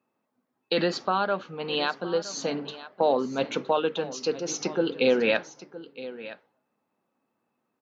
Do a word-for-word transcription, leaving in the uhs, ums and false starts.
It is part of Minneapolis-Saint Paul Metropolitan Statistical Area.